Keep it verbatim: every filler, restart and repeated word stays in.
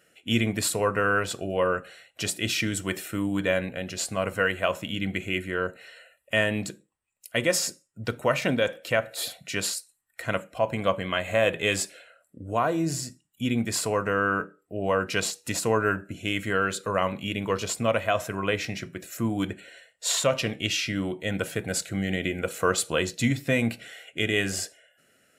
eating disorders or just issues with food and, and just not a very healthy eating behavior. And I guess the question that kept just kind of popping up in my head is, why is eating disorder or just disordered behaviors around eating or just not a healthy relationship with food such an issue in the fitness community in the first place? Do you think it is